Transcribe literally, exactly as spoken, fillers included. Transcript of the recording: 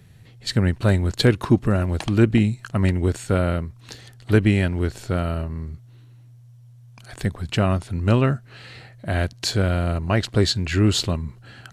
He's going to be playing with Ted Cooper and with Libby. I mean, with um, Libby and with, um, I think, with Jonathan Miller at uh, Mike's Place in Jerusalem